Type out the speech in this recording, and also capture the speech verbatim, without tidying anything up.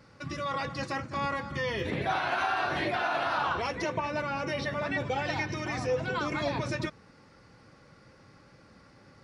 ರಾಜ್ಯ ಸರ್ಕಾರಕ್ಕೆ ರಾಜ್ಯಪಾಲರ ಆದೇಶಗಳನ್ನು ಗಾಳಿಗೆ ತೂರಿಸಿ ಉಪಸಚಿವ